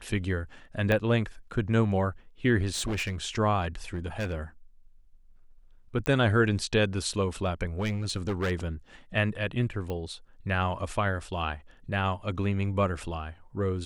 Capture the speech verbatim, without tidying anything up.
figure, and at length could no more hear his swishing stride through the heather. But then I heard instead the slow flapping wings of the raven, and at intervals, now a firefly, now a gleaming butterfly, rose